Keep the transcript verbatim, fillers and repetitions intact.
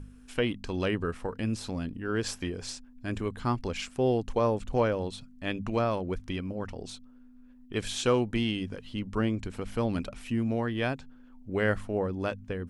fate to labor for insolent Eurystheus, and to accomplish full twelve toils, and dwell with the immortals. If so be that he bring to fulfillment a few more yet, wherefore let there